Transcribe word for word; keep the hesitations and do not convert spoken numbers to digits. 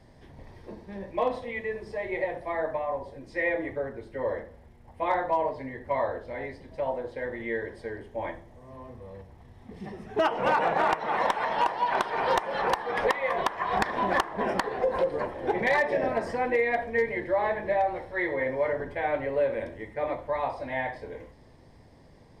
Most of you didn't say you had fire bottles, and Sam, you've heard the story. Fire bottles in your cars. I used to tell this every year at Sears Point. Oh, no. Imagine on a Sunday afternoon you're driving down the freeway in whatever town you live in. You come across an accident.